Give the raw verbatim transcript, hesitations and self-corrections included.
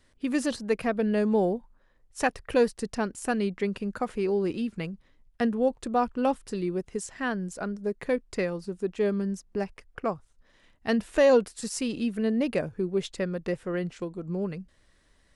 He visited the cabin no more, sat close to Tant Sunny drinking coffee all the evening, and walked about loftily with his hands under the coat-tails of the German's black cloth, and failed to see even a nigger who wished him a deferential good morning.